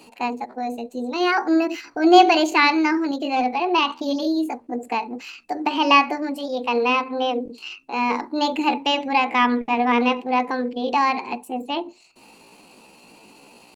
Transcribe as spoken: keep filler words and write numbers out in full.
कर सकूँ ऐसी चीज़ में या उन्हें उन्हें परेशान ना होने की ज़रूरत है, मैं अकेले ही सब कुछ कर दूँ। तो पहला तो मुझे ये करना है अपने अ, अपने घर पे पूरा काम करवाना है पूरा कंप्लीट और अच्छे से